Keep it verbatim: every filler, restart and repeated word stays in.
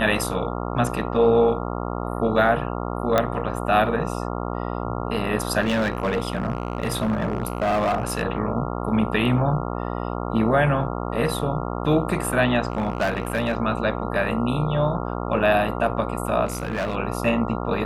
eso, más que todo jugar, jugar por las tardes, eh, saliendo del colegio, ¿no? Eso me gustaba hacerlo con mi primo. Y bueno, eso. ¿Tú qué extrañas como tal? ¿Extrañas más la época de niño o la etapa que estabas de adolescente y podías